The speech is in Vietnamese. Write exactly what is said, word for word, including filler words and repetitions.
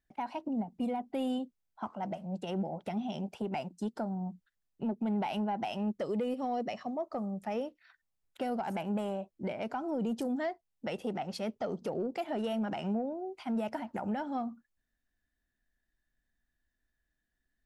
thao khác như là Pilates hoặc là bạn chạy bộ chẳng hạn, thì bạn chỉ cần một mình bạn và bạn tự đi thôi, bạn không có cần phải kêu gọi bạn bè để có người đi chung hết. Vậy thì bạn sẽ tự chủ cái thời gian mà bạn muốn tham gia các hoạt động đó hơn.